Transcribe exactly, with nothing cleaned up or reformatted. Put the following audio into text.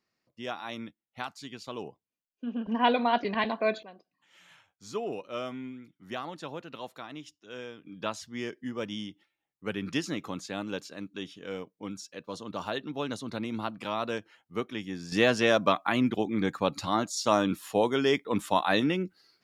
dir ein herzliches Hallo. Hallo Martin, hi nach Deutschland. So, ähm, wir haben uns ja heute darauf geeinigt, äh, dass wir über die über den Disney-Konzern letztendlich äh, uns etwas unterhalten wollen. Das Unternehmen hat gerade wirklich sehr, sehr beeindruckende Quartalszahlen vorgelegt und vor allen Dingen